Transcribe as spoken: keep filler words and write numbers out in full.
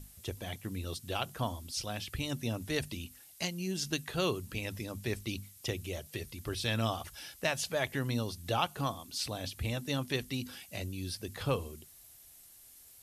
to factormeals.com slash Pantheon fifty and use the code Pantheon fifty to get fifty percent off. That's factormeals.com slash Pantheon fifty and use the code